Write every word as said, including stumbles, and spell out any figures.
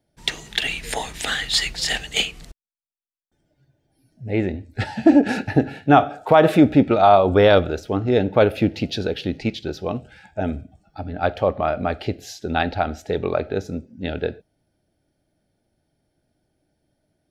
two, three, four, five, six, seven, eight. Amazing. Now, quite a few people are aware of this one here, and quite a few teachers actually teach this one. Um, I mean, I taught my, my kids the nine times table like this, and you know, that